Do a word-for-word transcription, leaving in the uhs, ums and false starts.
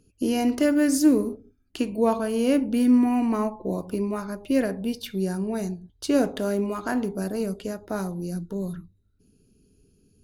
I Entebbe Zoo kigwoko iye bim mo ma okwo pi mwaka pyera abic wi angwen ci oto i mwaka alip aryo ki apar wi aboro.